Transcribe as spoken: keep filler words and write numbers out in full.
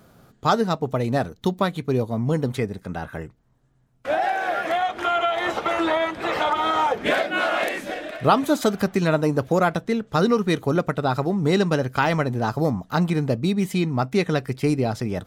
பாதுகாப்பு படையினர் துப்பாக்கி பிரயோகம் மீண்டும் செய்திருக்கின்றார்கள். ரம்சஸ் சதுக்கத்தில் நடந்த இந்த போராட்டத்தில் பதினோரு பேர் கொல்லப்பட்டதாகவும் மேலும் பலர் காயமடைந்ததாகவும் அங்கிருந்த பிபிசியின் மத்திய கிழக்கு செய்தி ஆசிரியர்